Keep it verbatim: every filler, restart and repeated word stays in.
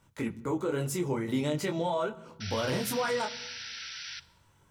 Cryptocurrency होल्डिंगांचें मोल बरेंच वाडलां.